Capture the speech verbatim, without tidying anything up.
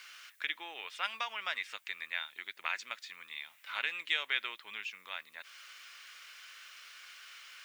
그리고 쌍방울만 있었겠느냐? 이게 또 마지막 질문이에요. 다른 기업에도 돈을 준 거 아니냐?